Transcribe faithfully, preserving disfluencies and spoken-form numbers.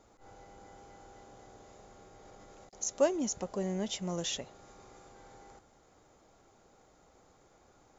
спой мне спокойной ночи малыши